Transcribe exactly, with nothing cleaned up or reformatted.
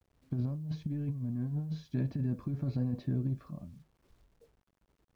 Besonders schwierigen Manövers stellte der Prüfer seine Theoriefragen.